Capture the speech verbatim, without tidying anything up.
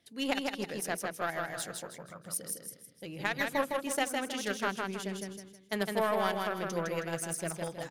We have to keep it separate for I R S reporting purposes. So you have your four fifty-seven, which is your contribution, and the four oh one for a majority of us is going to hold that.